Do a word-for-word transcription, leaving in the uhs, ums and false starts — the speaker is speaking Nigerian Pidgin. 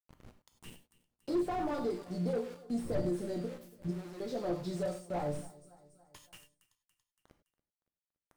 Easter Monday, the day Easter, they celebrate the resurrection of Jesus Christ.